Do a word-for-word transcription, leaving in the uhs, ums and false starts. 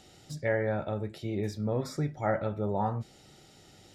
This area of the key is mostly part of the long